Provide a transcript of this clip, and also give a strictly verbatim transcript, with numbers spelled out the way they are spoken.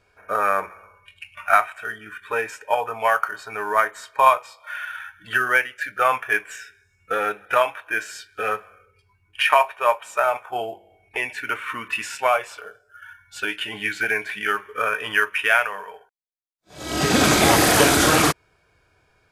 Um, after you've placed all the markers in the right spots, you're ready to dump it. Uh, dump this uh, chopped up sample into the Fruity Slicer, so you can use it into your uh, in your piano roll.